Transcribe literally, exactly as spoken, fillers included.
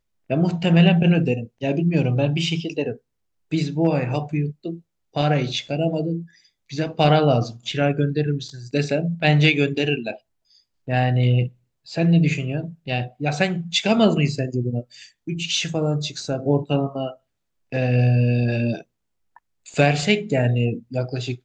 Ya muhtemelen ben öderim. Ya bilmiyorum, ben bir şekilde derim. Biz bu ay hapı yuttuk. Parayı çıkaramadık. Bize para lazım. Kira gönderir misiniz desem bence gönderirler. Yani sen ne düşünüyorsun? Yani ya sen çıkamaz mıyız sence buna? Üç kişi falan çıksak ortalama eee, versek yani yaklaşık